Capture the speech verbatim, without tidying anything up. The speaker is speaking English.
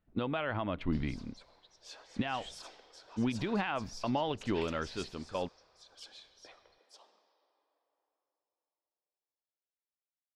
no matter how much we've eaten. Now, we do have a molecule in our system called